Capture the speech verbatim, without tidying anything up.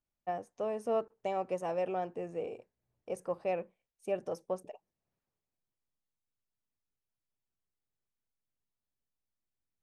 Todo eso tengo que saberlo antes de escoger ciertos postres.